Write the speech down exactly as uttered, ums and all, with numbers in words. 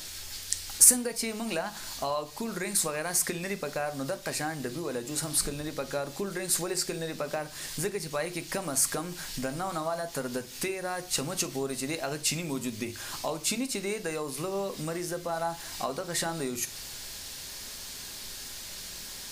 څنګه چې موږ لا کول ډرینکس وغیرہ سکل نری پکار نو د قشان ډبي ولا جوس هم سکل نری پکار کول ډرینکس ول سکل نری پکار ځکه چې پای کې کم از کم د نو نواله تر د تیرہ چمچو پورې چې دی هغه چینی موجود دی او چینی چې دی د یو زړه مریض لپاره او د قشان د یو